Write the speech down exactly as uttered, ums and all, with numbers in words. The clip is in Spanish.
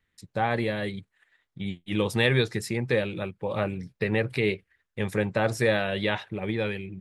universitaria y, y, y los nervios que siente al, al, po- al tener que enfrentarse a ya la vida del,